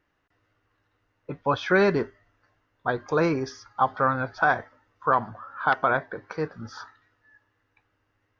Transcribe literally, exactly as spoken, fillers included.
It was shredded like glaze after an attack from hyperactive kittens.